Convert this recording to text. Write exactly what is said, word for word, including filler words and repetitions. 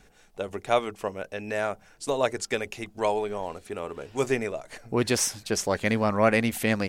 they've recovered from it, and now it's not like it's going to keep rolling on, if you know what I mean, with any luck. Well, just just like anyone, right? Any family